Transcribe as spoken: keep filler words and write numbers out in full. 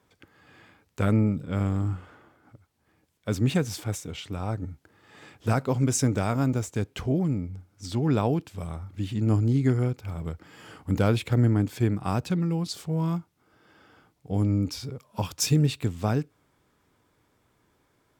dann, äh, also mich hat es fast erschlagen. Lag auch ein bisschen daran, dass der Ton so laut war, wie ich ihn noch nie gehört habe. Und dadurch kam mir mein Film atemlos vor und auch ziemlich gewalttätig.